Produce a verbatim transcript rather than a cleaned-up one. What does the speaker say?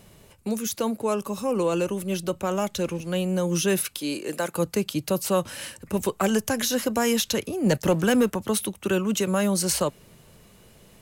Mówisz, Tomku, o alkoholu, ale również dopalacze, różne inne używki, narkotyki, to co, ale także chyba jeszcze inne problemy po prostu, które ludzie mają ze sobą.